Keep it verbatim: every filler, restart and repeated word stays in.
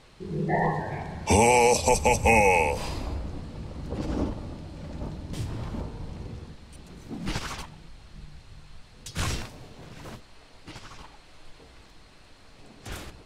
Ha ha ha ha!